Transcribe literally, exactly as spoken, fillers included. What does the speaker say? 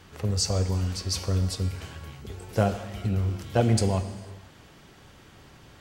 from the sidelines as friends, and that, you know, that means a lot.